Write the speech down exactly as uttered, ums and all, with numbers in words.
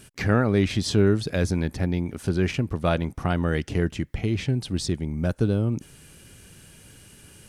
Currently, she serves as an attending physician providing primary care to patients receiving methadone.